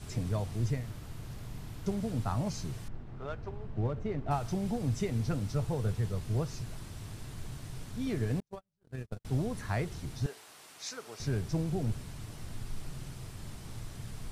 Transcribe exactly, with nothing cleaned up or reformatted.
请教胡先生，中共党史和中国建啊中共建政之后的这个国史啊，一人专制的这个独裁体制，是不是中共